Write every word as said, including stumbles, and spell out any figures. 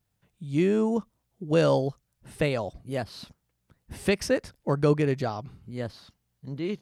You will fail. Yes. Fix it or go get a job. Yes, indeed.